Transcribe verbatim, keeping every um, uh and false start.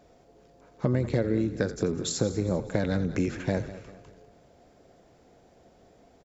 How many calories does the serving of Kai Lan Beef have?